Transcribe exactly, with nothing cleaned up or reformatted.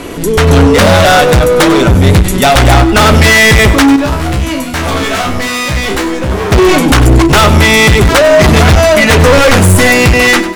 Yeah, I'm going to be yow yow. Not me. Not me. Not me.